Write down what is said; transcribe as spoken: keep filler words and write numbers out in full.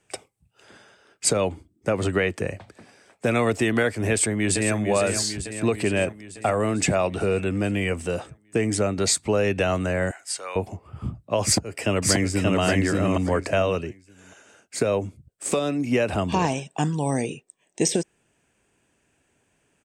So that was a great day. Then over at the American History Museum was Museum, looking Museum, at Museum, our own childhood and many of the things on display down there. So also kind of brings so into mind your own mortality. So fun yet humble. Hi, I'm Lori. This was